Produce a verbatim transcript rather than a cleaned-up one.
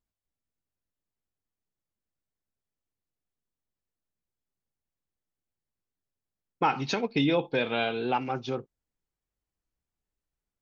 Ma diciamo che io per la maggior